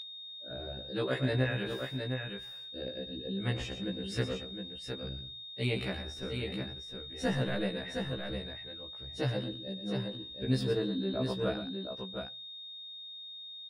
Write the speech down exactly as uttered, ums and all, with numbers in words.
لو احنا نعرف لو احنا نعرف المنشأ منه السبب منه السبب ايا كان هذا السبب ايا كان هذا السبب سهل علينا سهل علينا احنا نوقفه سهل سهل بالنسبه للاطباء للاطباء